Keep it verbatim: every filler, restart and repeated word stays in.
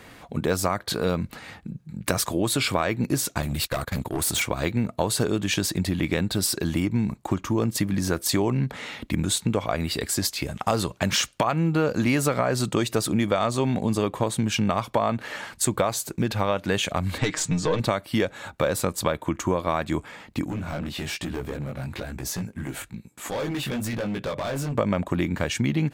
Und er sagt, das große Schweigen ist eigentlich gar kein großes Schweigen. Außerirdisches, intelligentes Leben, Kulturen, Zivilisationen, die müssten doch eigentlich existieren. Also eine spannende Lesereise durch das Universum, unsere kosmischen Nachbarn, zu Gast mit Harald Lesch am nächsten Sonntag hier bei S R zwei Kulturradio. Die unheimliche Stille werden wir dann ein klein bisschen lüften. Freue mich, wenn Sie dann mit dabei sind bei meinem Kollegen Kai Schmieding.